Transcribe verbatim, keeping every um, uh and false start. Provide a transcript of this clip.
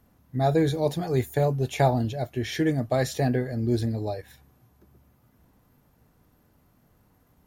Mathers ultimately failed the challenge after shooting a bystander and losing a life.